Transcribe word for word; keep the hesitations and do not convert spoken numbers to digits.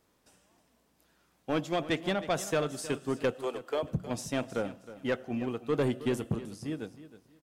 onde uma pequena parcela do setor que atua no campo concentra e acumula toda a riqueza produzida,